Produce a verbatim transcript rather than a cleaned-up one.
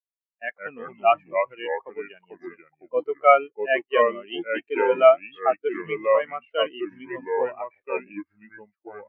এখনো লাশবাহরের খবর জানিয়েছে। গতকাল এক জানুয়ারি বিকেলবেলা সাত দশমিক ছয় মাত্রার এই ভূমিকম্প